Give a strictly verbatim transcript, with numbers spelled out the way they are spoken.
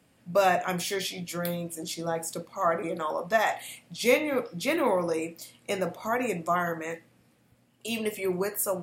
but I'm sure she drinks and she likes to party and all of that. Genu- generally, in the party environment, even if you're with someone